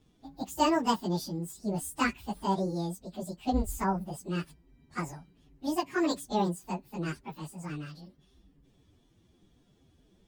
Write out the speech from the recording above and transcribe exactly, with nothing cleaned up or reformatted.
External definitions, he was stuck for thirty years because he couldn't solve this math puzzle, which is a common experience for, for math professors, I imagine.